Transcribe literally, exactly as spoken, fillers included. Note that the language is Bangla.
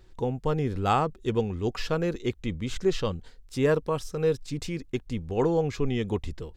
কোম্পানির লাভ এবং লোকসানের একটি বিশ্লেষণ চেয়ারপারসনের চিঠির একটি বড় অংশ নিয়ে গঠিত।